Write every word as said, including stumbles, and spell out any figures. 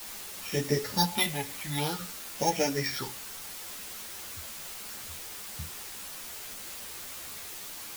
J'étais trempé de sueur quand j'avais chaud.